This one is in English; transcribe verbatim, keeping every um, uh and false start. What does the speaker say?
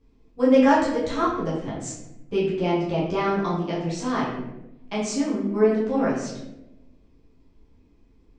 When they got to the top of the fence, they began to get down on the other side, and soon were in the forest.